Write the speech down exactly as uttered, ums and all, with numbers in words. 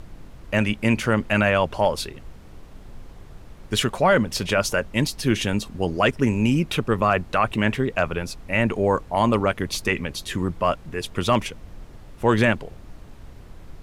and the interim N I L policy. This requirement suggests that institutions will likely need to provide documentary evidence and or on-the-record statements to rebut this presumption. For example,